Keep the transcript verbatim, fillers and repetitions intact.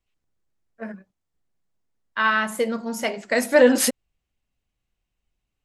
Ah, você não consegue ficar esperando